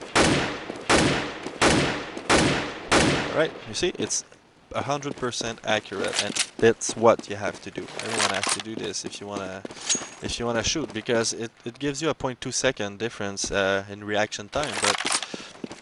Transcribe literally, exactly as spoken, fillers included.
Alright, you see, it's one hundred percent accurate, and that's what you have to do. Everyone has to do this if you wanna if you wanna shoot, because it, it gives you a zero point two second difference uh, in reaction time, but